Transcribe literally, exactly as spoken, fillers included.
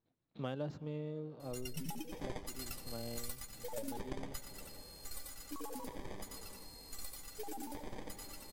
My last meal, I will like to eat with my family.